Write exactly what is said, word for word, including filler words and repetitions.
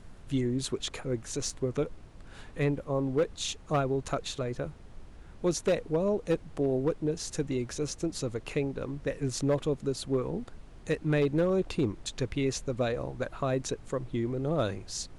views which coexist with it, and on which I will touch later, was that while it bore witness to the existence of a kingdom that is not of this world, it made no attempt to pierce the veil that hides it from human eyes.